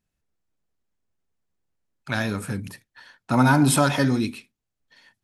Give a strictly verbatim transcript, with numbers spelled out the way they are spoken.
ايوه فهمت. طب انا عندي سؤال حلو ليك.